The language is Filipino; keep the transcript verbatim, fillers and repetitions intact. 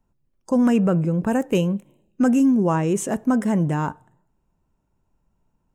Kung may bagyong parating, maging wise at maghanda.